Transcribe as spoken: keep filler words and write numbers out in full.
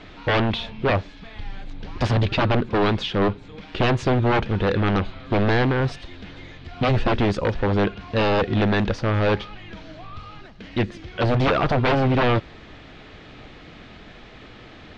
Und ja, dass auch die Kevin Owens Show canceln wird und er immer noch The Man ist. Mir gefällt dieses Aufbauelement, dass er halt jetzt, also die Art und Weise wieder